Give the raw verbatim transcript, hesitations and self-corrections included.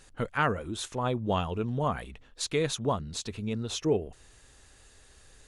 Her arrows fly wild and wide, scarce one sticking in the straw.